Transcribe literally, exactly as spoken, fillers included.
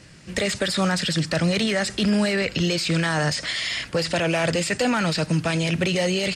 Tres personas resultaron heridas y nueve lesionadas. Pues para hablar de este tema nos acompaña el brigadier